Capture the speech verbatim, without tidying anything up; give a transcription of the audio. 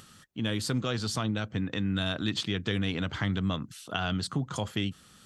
You know, some guys are signed up in, in uh, literally are donating a pound a month. Um, it's called Coffee.